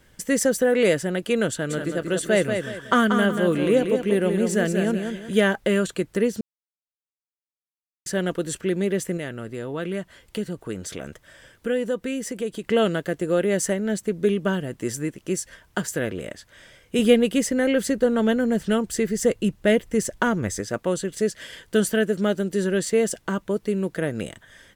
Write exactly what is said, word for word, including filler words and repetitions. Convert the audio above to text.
Της Αυστραλίας ανακοίνωσαν ότι θα προσφέρουν αναβολή αποπληρωμής δανείων για έως και τρεις μήνες από τις πλημμύρες στη Νέα Νότια Ουαλία και το Queensland. Προειδοποίησε και κυκλώνα κατηγορίας ένα στην Πιλμπάρα της Δυτικής Αυστραλίας. Η Γενική Συνέλευση των Ηνωμένων Εθνών ψήφισε υπέρ της άμεσης απόσυρσης των στρατευμάτων της Ρωσίας από την Ουκρανία.